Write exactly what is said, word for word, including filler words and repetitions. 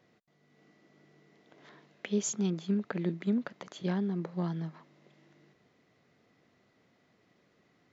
песня димка любимка татьяна буланова